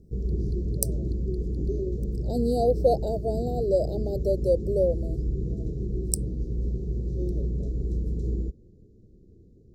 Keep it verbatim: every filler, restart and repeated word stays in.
Anyiawo ƒe aŋala le amadede blɔ me.